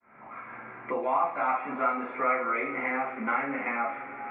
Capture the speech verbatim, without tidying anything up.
The loft options on this driver are eight and a half, nine and a half,